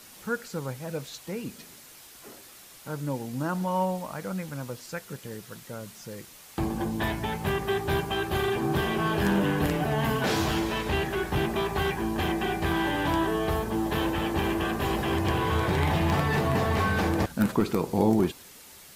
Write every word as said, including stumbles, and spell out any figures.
perks of a head of state. I have no limo. I don't even have a secretary, for God's sake. And of course, they'll always